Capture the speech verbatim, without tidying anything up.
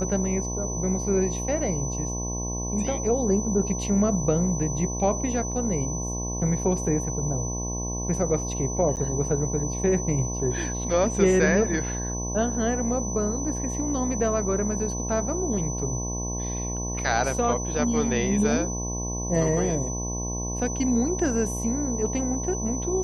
também vemos coisas diferentes. Então, Sim. eu lembro que tinha uma banda de pop japonês. Eu me forcei assim, eu falei, não, o pessoal gosta de K-pop, eu vou gostar de uma coisa diferente. Nossa, e sério? Aham, uhum, era uma banda, eu esqueci o nome dela agora, mas eu escutava muito. Cara, Só pop que... japonês é... é... Só que muitas, assim, eu tenho muita, muito